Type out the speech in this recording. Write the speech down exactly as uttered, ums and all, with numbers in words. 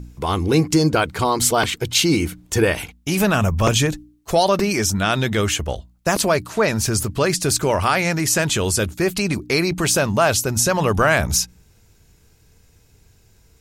on linkedin.com slash achieve today. Even on a budget, quality is non-negotiable. That's why Quince is the place to score high-end essentials at fifty to eighty percent less than similar brands.